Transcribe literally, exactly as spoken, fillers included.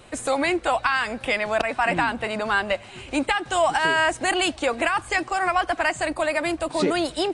In questo momento anche ne vorrei fare tante di domande. Intanto, sì. eh, Sberlicchio, grazie ancora una volta per essere in collegamento con sì. noi. In